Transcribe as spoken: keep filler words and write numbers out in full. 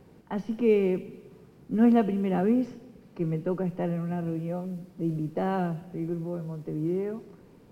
Así que no es la primera vez que me toca estar en una reunión de invitadas del Grupo de Montevideo